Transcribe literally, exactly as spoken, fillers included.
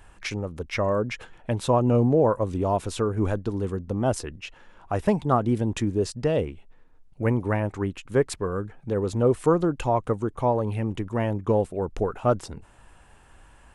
of the charge and saw no more of the officer who had delivered the message, I think not even to this day. When Grant reached Vicksburg, there was no further talk of recalling him to Grand Gulf or Port Hudson.